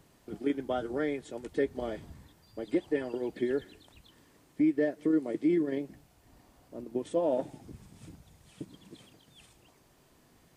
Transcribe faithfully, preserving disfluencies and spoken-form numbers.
leading by the rein, so I'm going to take my, my get down rope here, feed that through my D-ring on the Bosal,